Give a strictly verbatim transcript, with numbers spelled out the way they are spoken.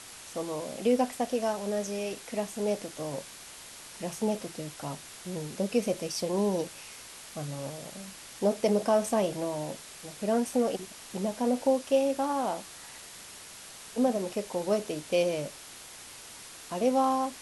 その留学先が同じクラスメートとクラスメートというか、うん、同級生と一緒にあの乗って向かう際のフランスの田舎の光景が今でも結構覚えていて、あれは